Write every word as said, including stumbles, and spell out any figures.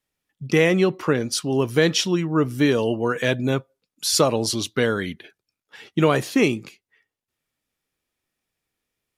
Daniel Prince will eventually reveal where Edna Suttles is buried. You know, I think